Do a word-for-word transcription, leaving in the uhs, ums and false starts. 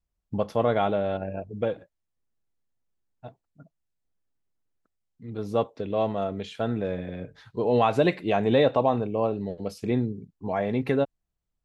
بتفرج على ب... بالظبط، اللي هو ما مش فان ل... ومع ذلك يعني ليا طبعا اللي هو الممثلين معينين كده.